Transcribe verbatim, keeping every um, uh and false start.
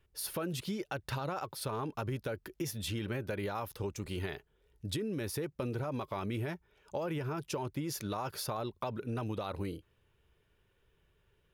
Sponge की अठारह अक़साम अभी तक इस झील में दरियाफ़्त हो चुकी हैं, जिनमें से पंद्रह मक़ामी हैं और यहाँ चौंतीस लाख साल क़ब्ल नमूदार हुईं।